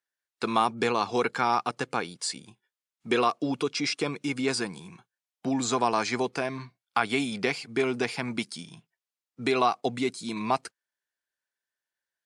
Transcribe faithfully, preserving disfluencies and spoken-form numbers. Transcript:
Tma byla horká a tepající. Byla útočištěm i vězením. Pulzovala životem a její dech byl dechem bytí. Byla obětím matky